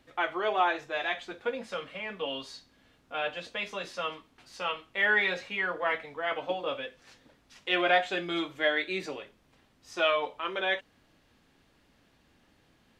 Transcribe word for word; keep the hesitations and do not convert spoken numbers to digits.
I've realized that actually putting some handles, uh, just basically some some areas here where I can grab a hold of it, it would actually move very easily. So I'm going to